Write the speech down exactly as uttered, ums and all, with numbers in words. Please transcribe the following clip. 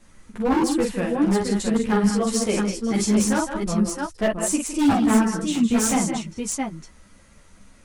Vaughan's referred a letter to the Council of State and himself proposed that sixteen thousand should be sent.